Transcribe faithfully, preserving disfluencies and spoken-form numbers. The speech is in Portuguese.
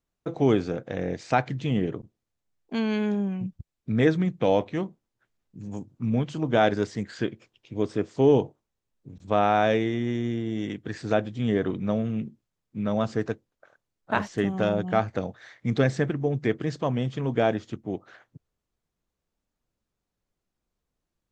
coisa, é, saque dinheiro. Hum, Mesmo em Tóquio, v- muitos lugares assim que você, que você for, vai precisar de dinheiro. Não, não aceita, aceita cartão. cartão. Então é sempre bom ter, principalmente em lugares tipo